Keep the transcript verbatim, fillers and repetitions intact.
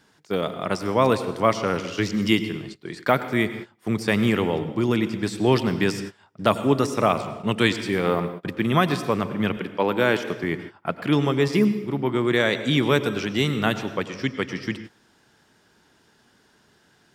развивалась вот ваша жизнедеятельность? То есть как ты функционировал? Было ли тебе сложно без дохода сразу? Ну, то есть э, предпринимательство, например, предполагает, что ты открыл магазин, грубо говоря, и в этот же день начал по чуть-чуть, по чуть-чуть